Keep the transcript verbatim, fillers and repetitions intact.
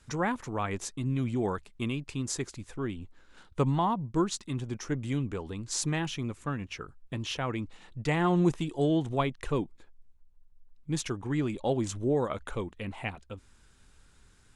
Draft riots in New York in eighteen sixty-three, the mob burst into the Tribune building, smashing the furniture and shouting, "Down with the old white coat!" Mister Greeley always wore a coat and hat of